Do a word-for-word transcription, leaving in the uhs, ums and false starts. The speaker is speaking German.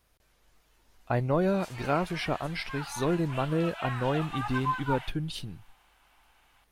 Ein neuer grafischer Anstrich soll den Mangel an neuen Ideen übertünchen.